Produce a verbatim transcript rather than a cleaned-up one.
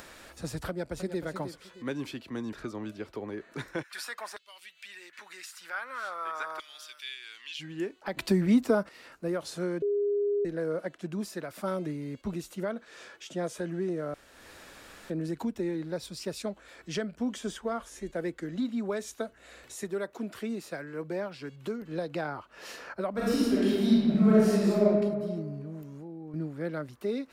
Ça s'est très bien passé, des vacances. Magnifique, magnifique, très envie d'y retourner. Tu sais qu'on s'est pas revu depuis les Pougues estivales. Euh... Exactement, c'était mi-juillet. Acte huit, d'ailleurs ce acte douze, c'est la fin des Pougues estivales. Je tiens à saluer... Euh... Elle nous écoute et l'association J'aime Pougue ce soir, c'est avec Lily West, c'est de la country et c'est à l'auberge de la Gare. Alors Baptiste qui dit nouvelle saison, qui dit nouveau, nouvelle invité,